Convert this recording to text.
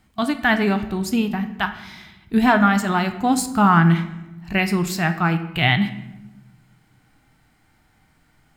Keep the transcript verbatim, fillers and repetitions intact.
Osittain se johtuu siitä, että yhdellä naisella ei ole koskaan resursseja kaikkeen.